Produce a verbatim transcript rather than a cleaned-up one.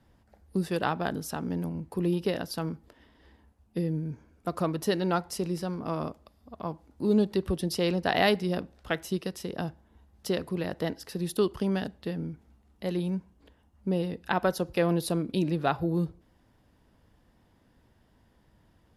udført arbejdet sammen med nogle kollegaer, som øhm, var kompetente nok til ligesom at, at udnytte det potentiale, der er i de her praktikker til at, til at kunne lære dansk. Så de stod primært øhm, alene med arbejdsopgaverne, som egentlig var hoved.